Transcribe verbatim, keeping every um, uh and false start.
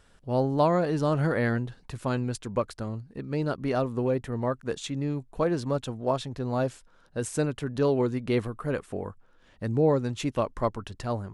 While Laura is on her errand to find Mister Buckstone, it may not be out of the way to remark that she knew quite as much of Washington life as Senator Dilworthy gave her credit for, and more than she thought proper to tell him.